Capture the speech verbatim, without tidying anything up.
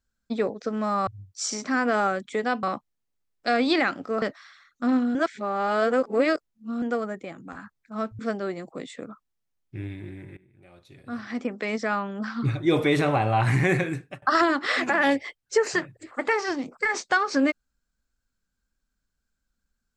有这么其他的绝大部呃一两个，嗯、那佛的我有奋斗的点吧，然后部分都已经回去了，嗯，了解啊，了，还挺悲伤的。又又悲伤完了。啊，呃，就是，但是但是当时那。